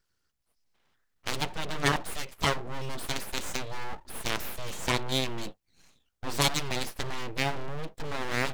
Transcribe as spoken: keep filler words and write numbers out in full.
E depois do Netflix tem algum, não sei se se, vo- se assiste anime. Os animes também deu muito mal